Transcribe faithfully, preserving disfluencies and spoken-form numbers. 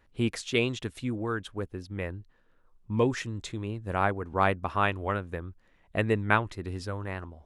He exchanged a few words with his men, motioned to me that I would ride behind one of them, and then mounted his own animal.